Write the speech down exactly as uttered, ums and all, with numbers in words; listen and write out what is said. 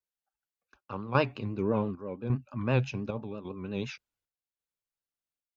Unlike in the round robin, a match in double elimination.